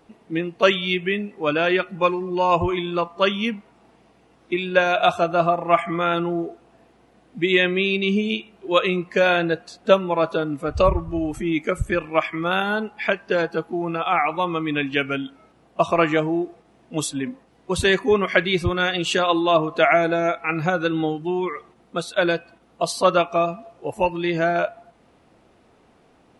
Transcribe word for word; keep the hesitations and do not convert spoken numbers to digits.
من طيب ولا يقبل الله إلا الطيب إلا أخذها الرحمن بيمينه وإن كانت تمرة فتربو في كف الرحمن حتى تكون أعظم من الجبل. أخرجه مسلم. وسيكون حديثنا إن شاء الله تعالى عن هذا الموضوع، مسألة الصدقة وفضلها